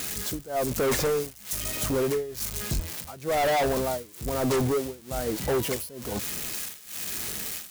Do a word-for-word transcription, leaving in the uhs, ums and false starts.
two thousand thirteen, that's what it is. I dry it out when like when I go get with like Ocho Cinco.